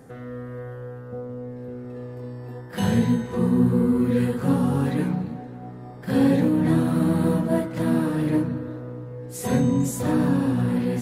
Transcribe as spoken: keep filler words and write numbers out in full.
कर्पूरगौरं करुणावतारं संसार